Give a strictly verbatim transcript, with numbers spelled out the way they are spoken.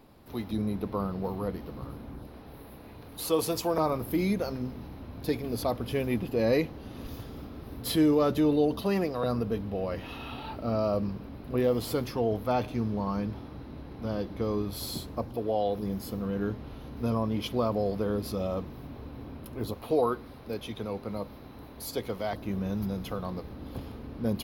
If we do need to burn, we're ready to burn. So since we're not on feed, I'm taking this opportunity today to uh, do a little cleaning around the big boy. Um, we have a central vacuum line that goes up the wall of the incinerator. And then on each level there's a there's a port that you can open up, stick a vacuum in, and then turn on the then